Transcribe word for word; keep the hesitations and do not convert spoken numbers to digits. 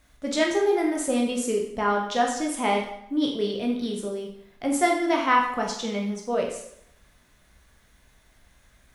The gentleman in the sandy suit bowed just his head, neatly and easily, and said with a half-question in his voice,